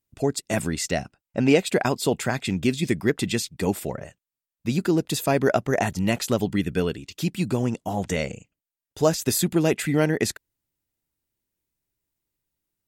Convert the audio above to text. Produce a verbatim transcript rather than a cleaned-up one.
supports every step, and the extra outsole traction gives you the grip to just go for it. The eucalyptus fiber upper adds next-level breathability to keep you going all day. Plus, the Superlight Tree Runner is